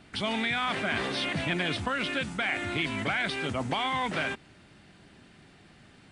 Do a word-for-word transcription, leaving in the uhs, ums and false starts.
On the offense. In his first at bat, he blasted a ball that